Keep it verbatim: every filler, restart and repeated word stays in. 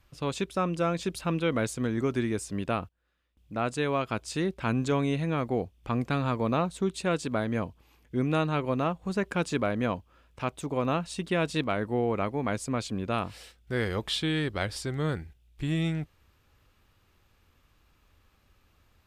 그래서 십삼 장 십삼 절 말씀을 읽어드리겠습니다. 낮에와 같이 단정히 행하고 방탕하거나 술 취하지 말며 음란하거나 호색하지 말며 다투거나 시기하지 말고 라고 말씀하십니다. 네, 역시 말씀은 being